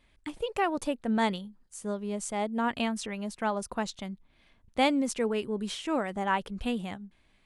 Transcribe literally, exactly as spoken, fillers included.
"I think I will take the money," Sylvia said, not answering Estrella's question. "Then Mister Waite will be sure that I can pay him."